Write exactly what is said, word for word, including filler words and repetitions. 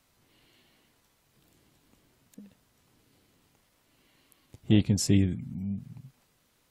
Here you can see